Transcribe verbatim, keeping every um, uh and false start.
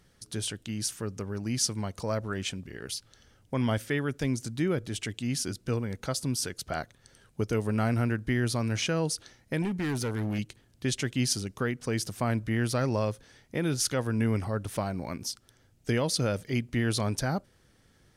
District East for the release of my collaboration beers. One of my favorite things to do at District East is building a custom six-pack. With over nine hundred beers on their shelves and new beers every week, District East is a great place to find beers I love and to discover new and hard-to-find ones. They also have eight beers on tap.